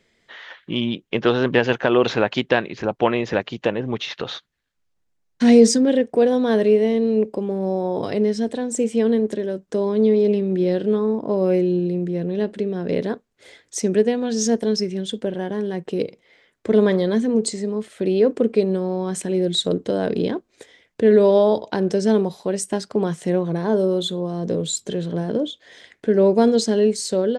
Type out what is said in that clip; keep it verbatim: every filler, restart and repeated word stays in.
Y entonces empieza a hacer calor, se la quitan y se la ponen y se la quitan, es muy chistoso. Ay, eso me recuerda a Madrid en como en esa transición entre el otoño y el invierno o el invierno y la primavera. Siempre tenemos esa transición súper rara en la que por la mañana hace muchísimo frío porque no ha salido el sol todavía, pero luego entonces a lo mejor estás como a cero grados o a dos, tres grados, pero luego cuando sale el sol